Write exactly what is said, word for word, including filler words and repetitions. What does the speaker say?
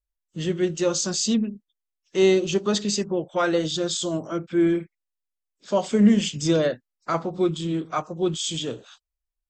je veux dire sensible, et je pense que c'est pourquoi les gens sont un peu farfelus, je dirais, à propos du, à propos du sujet.